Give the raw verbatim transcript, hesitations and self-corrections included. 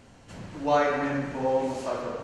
Wide wind pull, we'll talk about